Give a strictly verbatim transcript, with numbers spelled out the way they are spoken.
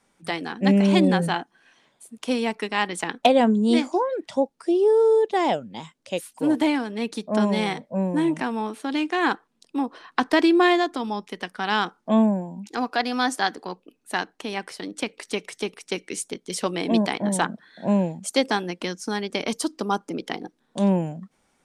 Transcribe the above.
みたいな、なんか変なさ、うん、契約があるじゃん。えでも日本特有だよね結構。だよねきっとね、うんうん、なんかもうそれがもう当たり前だと思ってたから、うん、分かりましたってこうさ契約書にチェックチェックチェックチェックしてって署名みたいなさ、うんうんうん、してたんだけど隣でえちょっと待ってみたいな、うん、